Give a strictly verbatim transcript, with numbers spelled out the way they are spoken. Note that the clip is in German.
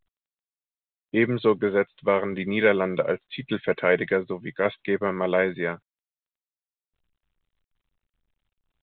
Ebenso gesetzt waren die Niederlande als Titelverteidiger sowie Gastgeber Malaysia.